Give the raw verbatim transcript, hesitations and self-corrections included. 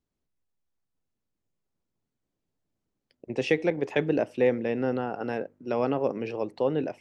انت شكلك بتحب الافلام، لان انا انا لو انا غ- مش غلطان، الافلام